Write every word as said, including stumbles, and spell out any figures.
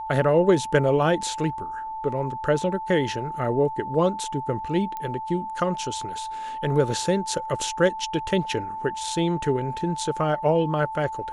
I had always been a light sleeper, but on the present occasion I woke at once to complete and acute consciousness, and with a sense of stretched attention which seemed to intensify all my faculties.